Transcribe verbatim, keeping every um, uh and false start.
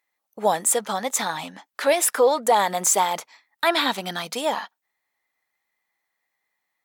Once upon a time, Chris called Dan and said, "I'm having an idea."